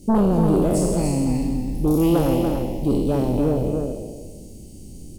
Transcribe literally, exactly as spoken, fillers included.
นอนอยู่ราชการดูแลอยู่ยาวด้วย